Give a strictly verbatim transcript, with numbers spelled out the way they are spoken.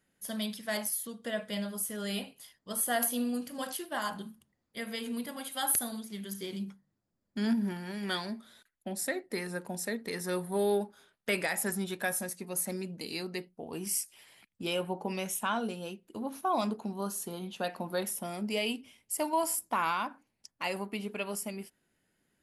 também que vale super a pena você ler. Você tá, assim, muito motivado. Eu vejo muita motivação nos livros dele. Uhum, não, com certeza, com certeza. Eu vou pegar essas indicações que você me deu depois, e aí eu vou começar a ler. Aí eu vou falando com você, a gente vai conversando, e aí, se eu gostar, aí eu vou pedir pra você me